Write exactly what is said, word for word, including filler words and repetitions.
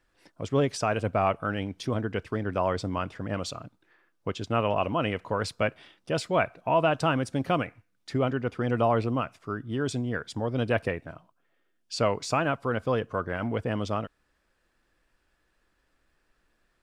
I was really excited about earning two hundred to three hundred dollars a month from Amazon, which is not a lot of money, of course, but guess what? All that time it's been coming, two hundred to three hundred dollars a month for years and years, more than a decade now. So sign up for an affiliate program with Amazon.